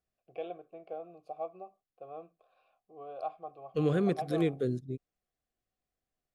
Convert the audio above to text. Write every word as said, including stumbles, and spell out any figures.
نكلم اتنين كمان من صحابنا، تمام، واحمد ومحمود المهم ولا تدوني حاجه. البنزين.